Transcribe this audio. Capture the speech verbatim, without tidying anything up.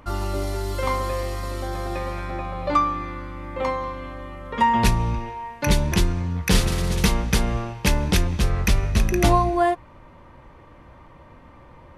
我问